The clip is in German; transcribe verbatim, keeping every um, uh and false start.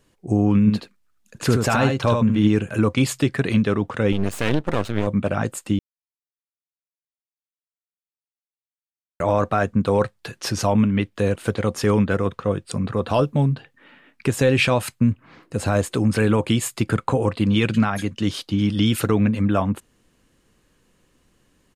Und zurzeit haben wir Logistiker in der Ukraine selber, also wir haben bereits die arbeiten dort zusammen mit der Föderation der Rotkreuz- und Rothalbmond-Gesellschaften. Das heißt, unsere Logistiker koordinieren eigentlich die Lieferungen im Land.